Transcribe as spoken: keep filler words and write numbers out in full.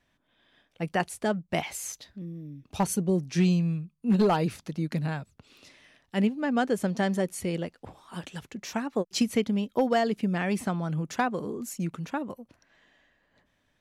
Like, that's the best mm. possible dream life that you can have. And even my mother, sometimes I'd say like, oh, I'd love to travel. She'd say to me, oh, well, if you marry someone who travels, you can travel.